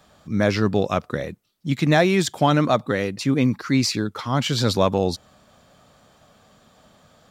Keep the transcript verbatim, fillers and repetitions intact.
measurable upgrade. You can now use Quantum Upgrade to increase your consciousness levels